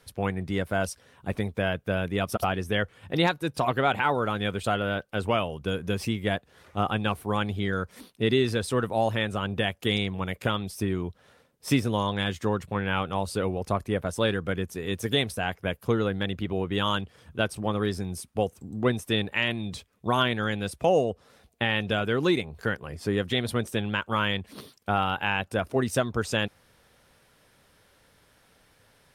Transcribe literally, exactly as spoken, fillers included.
this point in D F S. I think that uh, the upside is there. And you have to talk about Howard on the other side of that as well. Do, does he get uh, enough run here? It is a sort of all-hands-on-deck game when it comes to season-long, as George pointed out, and also we'll talk D F S later, but it's it's a game stack that clearly many people will be on. That's one of the reasons both Winston and Ryan are in this poll, and uh, they're leading currently. So you have Jameis Winston and Matt Ryan uh, at uh, forty-seven percent.